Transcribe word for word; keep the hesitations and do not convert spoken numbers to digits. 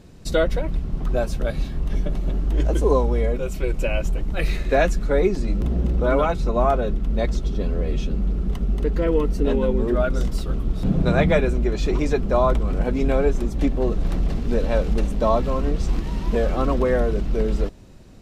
Star Trek? That's right. That's a little weird. That's fantastic. That's crazy. But I watched a lot of Next Generation. The guy wants to know why we're driving in circles. No, that guy doesn't give a shit. He's a dog owner. Have you noticed these people that have these dog owners? They're unaware that there's a